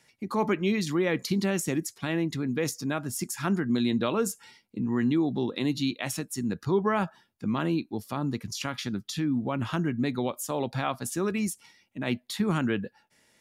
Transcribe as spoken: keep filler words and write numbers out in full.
In corporate news, Rio Tinto said it's planning to invest another six hundred million dollars in renewable energy assets in the Pilbara. The money will fund the construction of two one hundred megawatt solar power facilities and a two hundred